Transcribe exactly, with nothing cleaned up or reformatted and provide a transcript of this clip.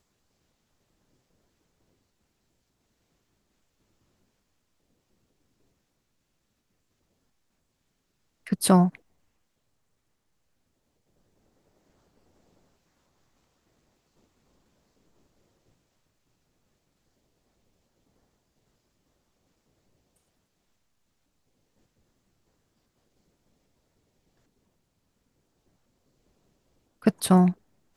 그쵸. 그쵸.